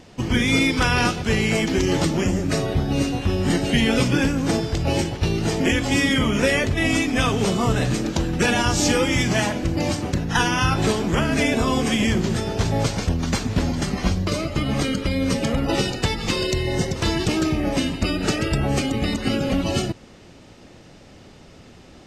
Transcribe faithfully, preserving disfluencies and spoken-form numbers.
Be my baby when you feel the blue. If you let me know, honey, then I'll show you that I'll come running home to you.